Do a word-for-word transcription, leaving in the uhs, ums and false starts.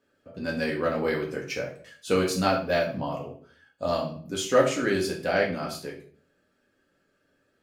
and then they run away with their check. So it's not that model. Um, the structure is a diagnostic